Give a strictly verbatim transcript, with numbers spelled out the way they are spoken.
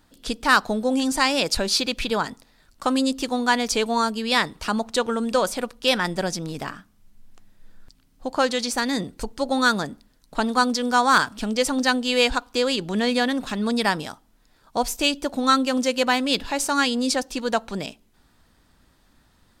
기타 공공행사에 절실히 필요한 커뮤니티 공간을 제공하기 위한 다목적 룸도 새롭게 만들어집니다. 호컬 주지사는 북부공항은 관광 증가와 경제성장 기회 확대의 문을 여는 관문이라며 업스테이트 공항 경제 개발 및 활성화 이니셔티브 덕분에